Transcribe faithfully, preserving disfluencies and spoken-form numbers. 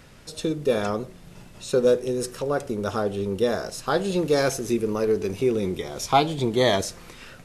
tube down so that it is collecting the hydrogen gas. Hydrogen gas is even lighter than helium gas. Hydrogen gas